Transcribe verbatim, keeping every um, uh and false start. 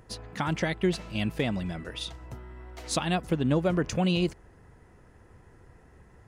contractors, and family members. Sign up for the November twenty-eighth